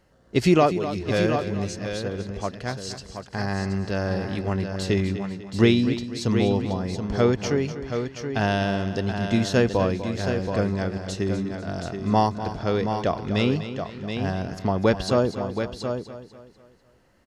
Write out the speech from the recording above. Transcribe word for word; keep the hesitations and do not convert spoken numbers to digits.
If you like what you heard in this episode of the podcast and uh, you wanted to read some more of my poetry, um, then you can do so by uh, going over to uh, mark the poet dot me. Uh, that's my website. My website.